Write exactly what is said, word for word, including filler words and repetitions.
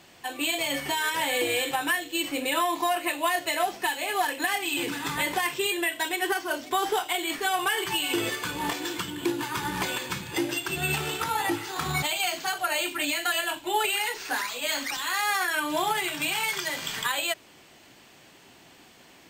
También está eh, Elba Malki, Simeón, Jorge, Walter, Oscar, Edward, Gladys. Está Gilmer, también está su esposo Eliseo Malki. Ella está por ahí brillando ya los cuyes. Ahí está, muy bien. Ahí